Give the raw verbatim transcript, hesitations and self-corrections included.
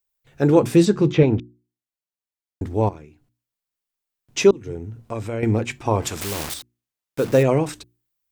And what physical change and why? Children are very much part of loss, but they are often